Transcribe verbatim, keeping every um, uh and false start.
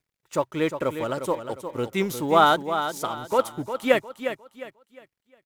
Chocolate ट्रफलाचो अप्रतीम सुवाद सामकोच हुक्की हाडटा.